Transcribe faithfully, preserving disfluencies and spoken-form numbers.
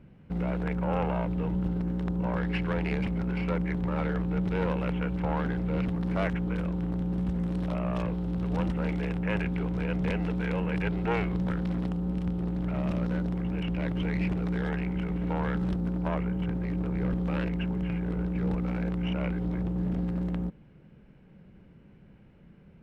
I think all of them are extraneous to the subject matter of the bill. That's that foreign investment tax bill. Uh, the one thing they intended to amend in the bill, they didn't do. Uh, that was this taxation of the earnings of foreign deposits in these New York banks, which uh, Joe and I had decided we